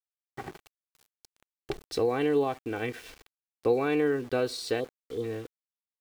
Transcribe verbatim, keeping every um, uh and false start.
It's a liner lock knife. The liner does set in a